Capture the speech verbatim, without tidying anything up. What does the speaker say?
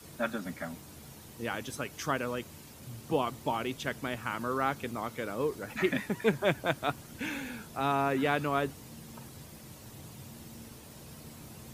That doesn't count. Yeah, I just like try to like body check my hammer rack and knock it out, right? uh, yeah, no, I